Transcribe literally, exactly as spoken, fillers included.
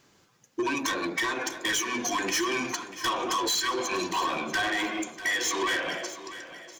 Un tancat és un conjunt el del seu complementari és obert.